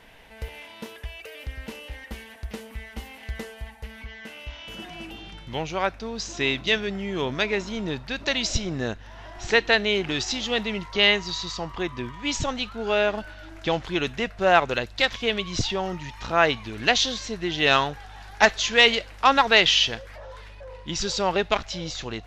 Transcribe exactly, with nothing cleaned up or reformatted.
Bonjour à tous et bienvenue au magazine de Talucine. Cette année, le six juin deux mille quinze, ce sont près de huit cent dix coureurs qui ont pris le départ de la quatrième édition du trail de l'H E C des Géants à Thueil en Ardèche. Ils se sont répartis sur les